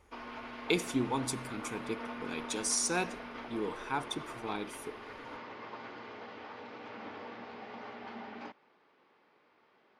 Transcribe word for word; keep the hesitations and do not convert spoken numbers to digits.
If you want to contradict what I just said, you will have to provide for